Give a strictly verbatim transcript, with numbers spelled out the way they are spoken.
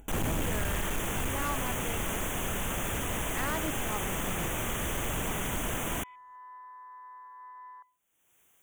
here, and now have this added problem.